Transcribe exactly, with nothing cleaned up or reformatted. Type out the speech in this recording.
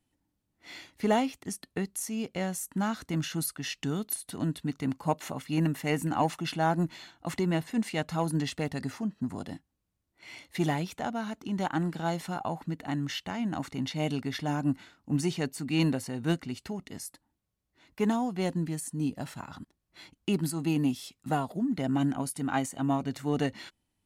Vielleicht ist Ötzi erst nach dem Schuss gestürzt und mit dem Kopf auf jenem Felsen aufgeschlagen, auf dem er fünf Jahrtausende später gefunden wurde. Vielleicht aber hat ihn der Angreifer auch mit einem Stein auf den Schädel geschlagen, um sicherzugehen, dass er wirklich tot ist. Genau werden wir es nie erfahren. Ebenso wenig, warum der Mann aus dem Eis ermordet wurde